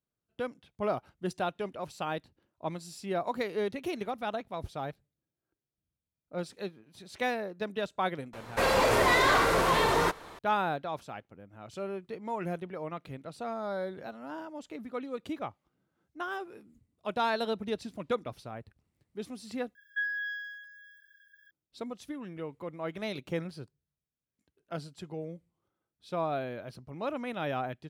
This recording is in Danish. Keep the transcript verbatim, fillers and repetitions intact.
dømt, prøv at, hvis der er dømt offside, og man så siger, okay, øh, det kan egentlig godt være, der ikke var offside. Og øh, skal dem der sparket ind, den her. Der, der er offside på den her. Så det mål her, det bliver underkendt. Og så øh, er der, ah, måske vi går lige ud og kigger. Nej, og der er allerede på det her tidspunkt dømt offside. Hvis man så siger, så må tvivlen jo gå den originale kendelse altså til gode. Så øh, altså på en måde, der mener jeg, at det